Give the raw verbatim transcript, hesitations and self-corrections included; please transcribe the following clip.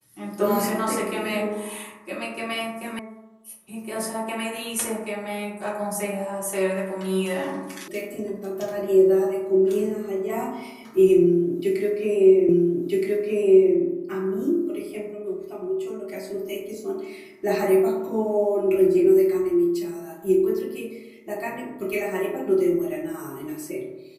Entonces no sé qué me, qué me, qué me, qué me, qué, o sea, qué me dices, qué me aconsejas hacer de comida. Ustedes tienen tanta variedad de comidas allá. Eh, yo creo que, yo creo que a mí, por ejemplo, me gusta mucho lo que hacen ustedes, que son las arepas con relleno de carne mechada. Y encuentro que la carne, porque las arepas no te demoran nada en hacer.